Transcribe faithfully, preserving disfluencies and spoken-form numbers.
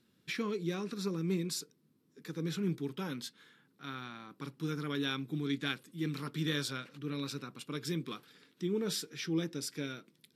Això hi ha altres elements que també són importants eh, per poder treballar amb comoditat i amb rapidesa durant les etapes. Per exemple, tinc unes xuletes que